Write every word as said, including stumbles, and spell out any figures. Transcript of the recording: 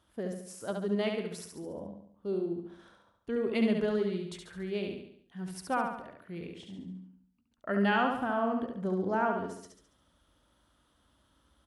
of the negative school who, through inability to create, have scoffed at creation, are now found the loudest